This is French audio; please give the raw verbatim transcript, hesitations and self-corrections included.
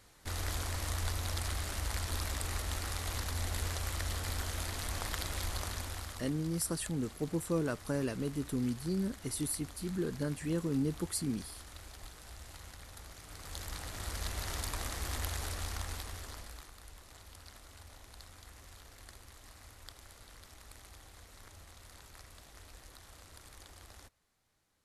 L'administration de propofol après la médétomidine est susceptible d'induire une hypoxémie.